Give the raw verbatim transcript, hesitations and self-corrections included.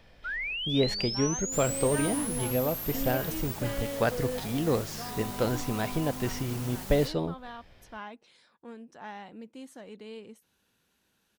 Y es que yo en preparatoria llegaba a pesar cincuenta y cuatro kilos. Entonces imagínate si mi peso